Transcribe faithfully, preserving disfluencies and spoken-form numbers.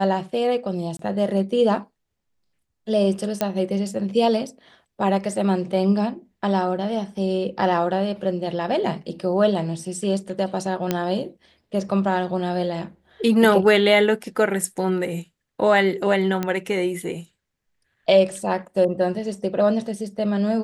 la cera y cuando ya está derretida, le echo los aceites esenciales para que se mantengan a la hora de hacer, a la hora de prender la vela y que huela. No sé si esto te ha pasado alguna vez, que has comprado alguna vela Y y no que... huele a lo que corresponde o al, o al nombre que dice. Exacto, entonces estoy probando este sistema nuevo